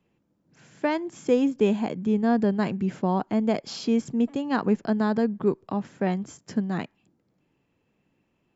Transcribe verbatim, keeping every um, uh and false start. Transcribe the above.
friend says they had dinner the night before and that she's meeting up with another group of friends tonight